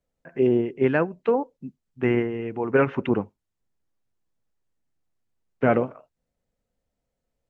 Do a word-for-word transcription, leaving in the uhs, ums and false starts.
eh, el auto de Volver al Futuro. Claro,